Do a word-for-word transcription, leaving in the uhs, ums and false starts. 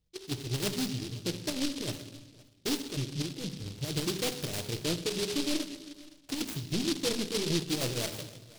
उपराध हो सकता है क्या? एक कंपनी के धोखाधड़ी का ट्रैक रिकॉर्ड तो देखिए, कुछ भी सही से नहीं किया गया है।